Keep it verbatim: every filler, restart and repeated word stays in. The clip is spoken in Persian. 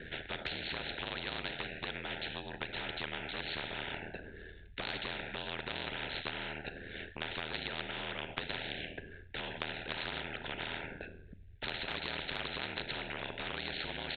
پیش از پایان زنده مجبور به ترک منزل شوند و اگر باردار هستند نفقه آنها را بدهید تا وضع حمل کنند. پس اگر فرزندتان را برای شما